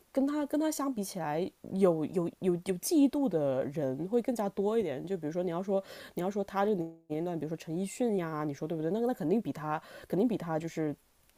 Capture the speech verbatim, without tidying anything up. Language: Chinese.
跟他跟他相比起来，有有有有记忆度的人会更加多一点。就比如说你要说你要说他这个年龄段，比如说陈奕迅呀，你说对不对？那个那肯定比他肯定比他就是